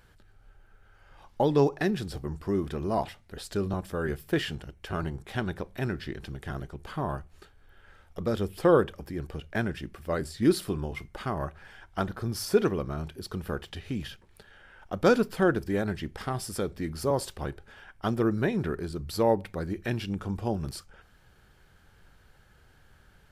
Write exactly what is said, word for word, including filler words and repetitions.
Although engines have improved a lot, they're still not very efficient at turning chemical energy into mechanical power. About a third of the input energy provides useful motive power, and a considerable amount is converted to heat. About a third of the energy passes out the exhaust pipe, and the remainder is absorbed by the engine components.